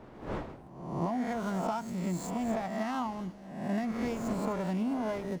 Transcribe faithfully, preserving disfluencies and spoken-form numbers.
As long as the sausage is swing back down and then create some sort of an E-ray